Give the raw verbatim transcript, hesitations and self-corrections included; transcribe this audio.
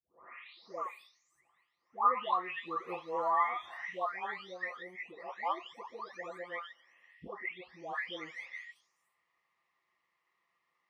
One of that is good overall, but I was never into it. I like to put it, but I never took it just naturally.